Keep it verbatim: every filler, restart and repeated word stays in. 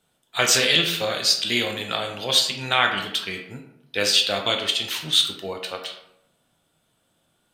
Als er elf war, ist Leon in einen rostigen Nagel getreten, der sich dabei durch den Fuß gebohrt hat.